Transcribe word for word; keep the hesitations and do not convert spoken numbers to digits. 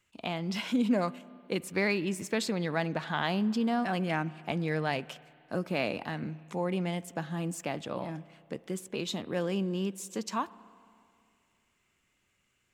And, you know, it's very easy, especially when you're running behind, you know, oh, like, yeah. and you're like, okay, I'm forty minutes behind schedule, yeah. but this patient really needs to talk